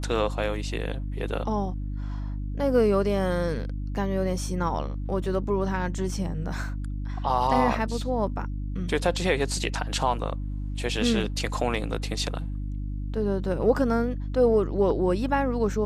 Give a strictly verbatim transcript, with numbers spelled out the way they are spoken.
特还有一些别的。哦，那个有点感觉有点洗脑了，我觉得不如他之前的啊，但是还不错吧。嗯，就他之前有些自己弹唱的，确实是挺空灵的，嗯、听起来。对对对，我可能对我我我一般如果说